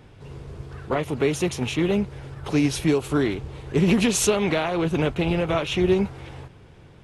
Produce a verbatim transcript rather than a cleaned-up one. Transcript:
rifle basics and shooting, please feel free. If you're just some guy with an opinion about shooting,